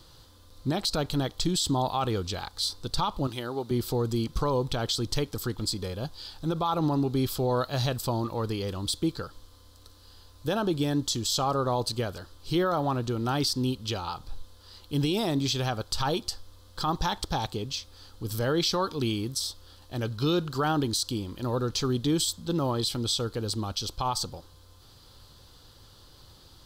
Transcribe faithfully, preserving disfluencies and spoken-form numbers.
Next, I connect two small audio jacks. The top one here will be for the probe to actually take the frequency data, and the bottom one will be for a headphone or the eight ohm speaker. Then I begin to solder it all together. Here I want to do a nice, neat job. In the end, you should have a tight, compact package with very short leads and a good grounding scheme in order to reduce the noise from the circuit as much as possible.